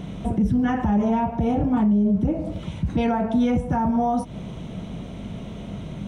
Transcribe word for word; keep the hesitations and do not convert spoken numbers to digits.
Es una tarea permanente, pero aquí estamos